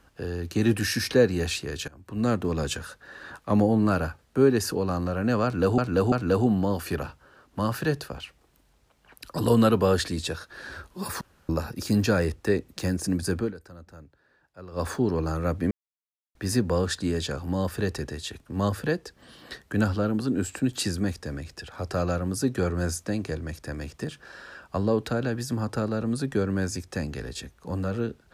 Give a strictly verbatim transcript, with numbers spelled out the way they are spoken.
e, geri düşüşler yaşayacağım. Bunlar da olacak. Ama onlara, böylesi olanlara ne var? Lehum, lehum, lehum mağfira. Mağfiret var. Allah onları bağışlayacak. Allah ikinci ayette kendisini bize böyle tanıtan El-Gafur olan Rabbim bizi bağışlayacak, mağfiret edecek. Mağfiret, günahlarımızın üstünü çizmek demektir. Hatalarımızı görmezden gelmek demektir. Allah-u Teala bizim hatalarımızı görmezlikten gelecek. Onları